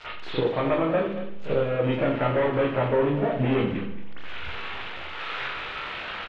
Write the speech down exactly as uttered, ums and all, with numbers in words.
So fundamental, uh, we can control by controlling the D M P.